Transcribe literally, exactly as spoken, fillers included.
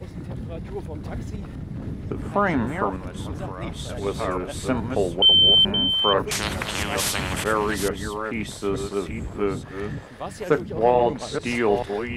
Temperatur vom Taxi. The frame for us was a simple walking project using various pieces of the thick-walled steel